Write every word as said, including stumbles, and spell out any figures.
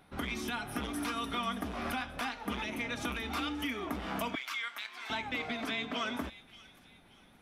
Three shots and I'm still going back, back when they hate us, so they love you. Over here acting like they've been day one.